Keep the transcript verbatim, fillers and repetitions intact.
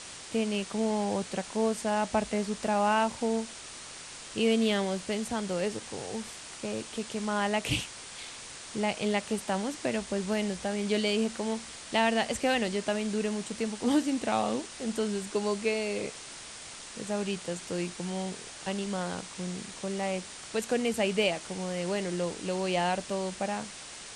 tiene como otra cosa aparte de su trabajo. Y veníamos pensando eso, como, uff, qué, qué quemada la que, la, en la que estamos, pero pues bueno, también yo le dije como, la verdad, es que bueno, yo también duré mucho tiempo como sin trabajo, entonces como que, pues ahorita estoy como animada con, con la, e- pues con esa idea, como de, bueno, lo, lo voy a dar todo para,